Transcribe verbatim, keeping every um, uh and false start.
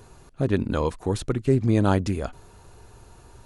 I didn't know, of course, but it gave me an idea.